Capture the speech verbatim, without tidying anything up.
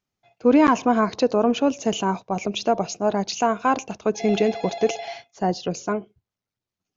Төрийн албан хаагчид урамшуул цалин авах боломжтой болсноор ажлаа анхаарал татахуйц хэмжээнд хүртэл сайжруулсан.